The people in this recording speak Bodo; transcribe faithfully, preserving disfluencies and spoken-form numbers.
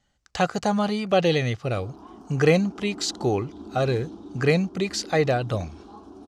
थाखोथामारि बादायलायनायफोराव ग्रैंड प्रिक्स गोल्ड आरो ग्रैंड प्रिक्स आयदा दं।